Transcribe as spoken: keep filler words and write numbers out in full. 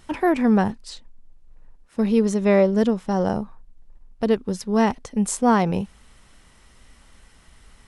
not hurt her much, for he was a very little fellow, but it was wet and slimy.